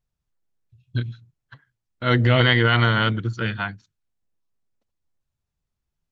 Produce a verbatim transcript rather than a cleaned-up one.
رجعوني يا جدعان، انا ادرس اي حاجه.